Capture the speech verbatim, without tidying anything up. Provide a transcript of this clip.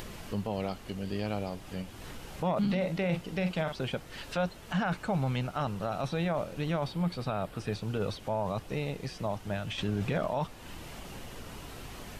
de bara ackumulerar allting. Bra, mm. det, det, det kan jag absolut köpa. För att här kommer min andra, alltså jag, det är jag som också så här, precis som du har sparat i, i snart mer än tjugo år.